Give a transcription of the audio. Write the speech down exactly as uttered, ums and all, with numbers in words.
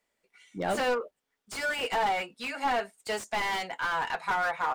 Yep. So, Julie, uh, you have just been uh, a powerhouse